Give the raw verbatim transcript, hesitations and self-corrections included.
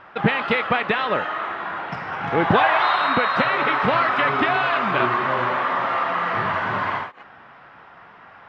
The pancake by Dowler. We play on, but Katie Clark again.